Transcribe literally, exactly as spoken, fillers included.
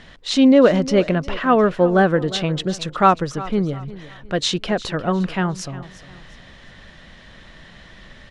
She knew it had taken a powerful lever to change Mister Cropper's opinion, but she kept her own counsel.